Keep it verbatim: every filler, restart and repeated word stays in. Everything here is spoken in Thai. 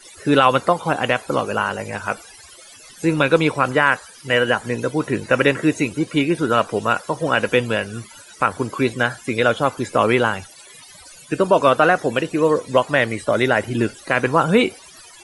คือเรามันต้องคอยอะแดปตลอดเวลาอะไรเงี้ยครับซึ่งมันก็มีความยากในระดับหนึ่งถ้าพูดถึงแต่ประเด็นคือสิ่งที่พีคที่สุดสำหรับผมอะก็คงอาจจะเป็นเหมือนฝั่งคุณคริสนะสิ่งที่เราชอบคือสตอรี่ไลน์คือต้องบอกก่อนตอนแรกผมไม่ได้คิดว่า Rockman มีสตอรี่ไลน์ที่ลึกกลายเป็นว่าเฮ้ย